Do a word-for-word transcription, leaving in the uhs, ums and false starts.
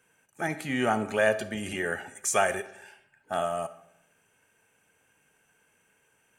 Thank you. I'm glad to be here. Excited. Uh,